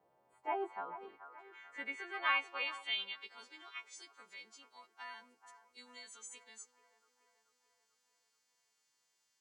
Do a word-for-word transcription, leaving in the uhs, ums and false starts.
Very healthy. So this is a nice way of saying it, because we're not actually preventing um, illness or sickness.